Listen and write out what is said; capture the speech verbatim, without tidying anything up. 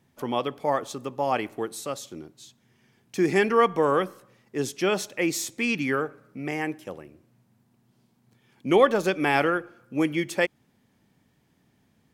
from other parts of the body for its sustenance. To hinder a birth is just a speedier man-killing. Nor does it matter when you take